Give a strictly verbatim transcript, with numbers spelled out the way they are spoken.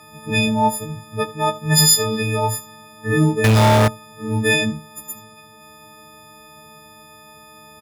being often, but not necessarily of, Reuben, Reuben.